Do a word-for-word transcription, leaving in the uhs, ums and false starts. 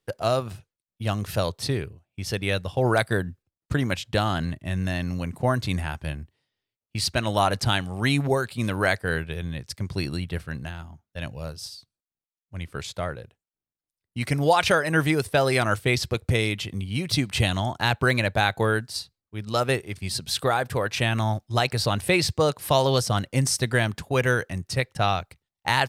of Young Fell two. He said he had the whole record pretty much done, and then when quarantine happened, he spent a lot of time reworking the record, and it's completely different now than it was when he first started. You can watch our interview with Felly on our Facebook page and YouTube channel at Bringing It Backwards. We'd love it if you subscribe to our channel, like us on Facebook, follow us on Instagram, Twitter, and TikTok at